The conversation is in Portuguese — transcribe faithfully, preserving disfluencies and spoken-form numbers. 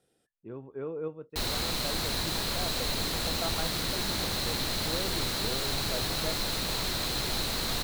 Eu, eu, eu vou ter que dar uma saída aqui, tá? Pra não contar mais isso aí, não. Eu não vou, eu não vou, eu não vou.